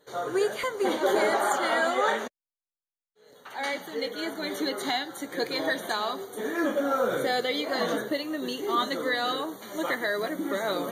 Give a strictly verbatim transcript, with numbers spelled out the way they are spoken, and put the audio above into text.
We can be kids too. Alright, so Nikki is going to attempt to cook it herself. So there you go, she's putting the meat on the grill. Look at her, what a pro.